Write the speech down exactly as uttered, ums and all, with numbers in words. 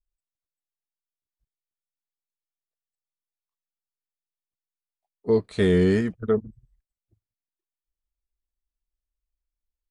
Ok, pero